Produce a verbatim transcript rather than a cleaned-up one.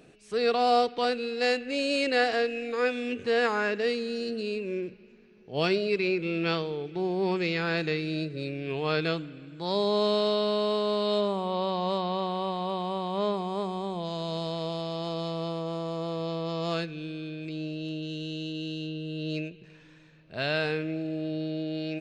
صراط الذين أنعمت عليهم غير المغضوب عليهم ولا الضالين. آمين.